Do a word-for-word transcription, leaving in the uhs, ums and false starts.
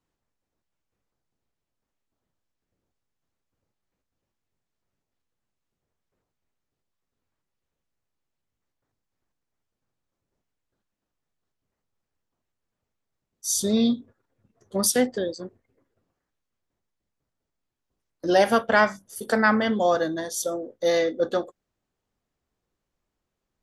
Sim, com certeza. Leva para, fica na memória, né? São, é, eu tenho